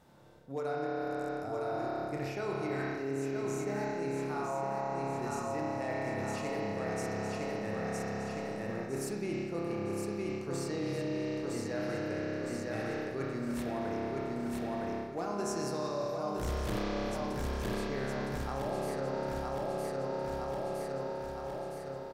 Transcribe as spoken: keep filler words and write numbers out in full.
What I'm, what I'm going to show here is exactly how this is impacting the chicken breast, chicken breast, and with sous vide cooking, with sous vide precision is everything, is everything. Good uniformity, good uniformity. While this is all, while this is all temperatures here, I'll also, I'll also, I'll also, I'll also.